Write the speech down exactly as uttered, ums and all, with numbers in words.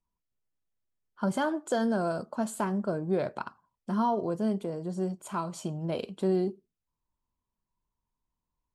好像蒸了快三个月吧，然后我真的觉得就是超心累，就是